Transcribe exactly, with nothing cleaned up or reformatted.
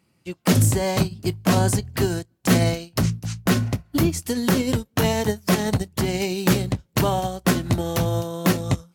You could say it was a good day, at least a little better than the day in Baltimore.